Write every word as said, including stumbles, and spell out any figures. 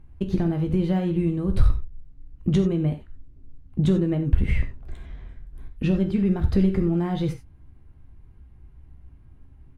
et qu'il en avait déjà élu une autre. Joe m'aimait. Joe ne m'aime plus. J'aurais dû lui marteler que mon âge est